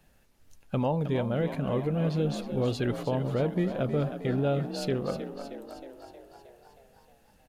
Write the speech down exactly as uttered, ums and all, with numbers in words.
Among the American organizers was the Reformed Rabbi Abba Hillel Silver.